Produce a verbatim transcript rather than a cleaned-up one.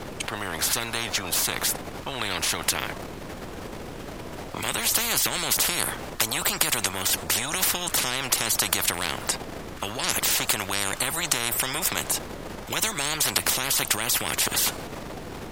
Premiering Sunday, June sixth, only on Showtime. Mother's Day is almost here, and you can get her the most beautiful, time-tested gift around. A watch she can wear every day for movement. Whether mom's into classic dress watches